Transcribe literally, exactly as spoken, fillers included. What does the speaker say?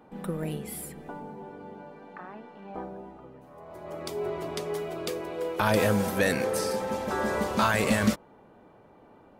grace. I am Vince. I am